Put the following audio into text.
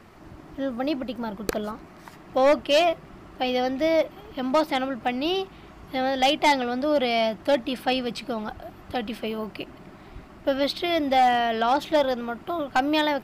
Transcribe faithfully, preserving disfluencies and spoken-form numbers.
Enable பண்ணி பெட்டிக் mark கொடுத்துடலாம். இப்போ ஓகே. இப்போ இதை வந்து எம்பாஸ் எனபிள் பண்ணி லைட் ஆங்கிள் வந்து ஒரு தேர்ட்டி ஃபைவ் வச்சுக்கோங்க. Thirty five okay. இப்போ ஃபஸ்ட்டு இந்த லாஸ்ட்டில் இருக்கிறது மட்டும் கம்மியாலாம்